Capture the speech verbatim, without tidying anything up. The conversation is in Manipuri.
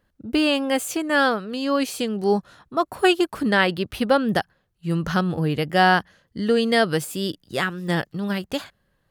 ꯕꯦꯡꯛ ꯑꯁꯤꯅ ꯃꯤꯑꯣꯏꯁꯤꯡꯕꯨ ꯃꯈꯣꯏꯒꯤ ꯈꯨꯟꯅꯥꯏꯒꯤ ꯐꯤꯚꯝꯗ ꯌꯨꯝꯐꯝ ꯑꯣꯏꯔꯒ ꯂꯣꯏꯅꯕꯁꯤ ꯌꯥꯝꯅ ꯅꯨꯡꯉꯥꯏꯇꯦ꯫